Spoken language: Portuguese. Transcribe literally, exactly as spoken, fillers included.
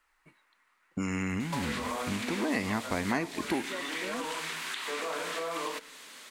Hum, muito bem, rapaz. Mas tu...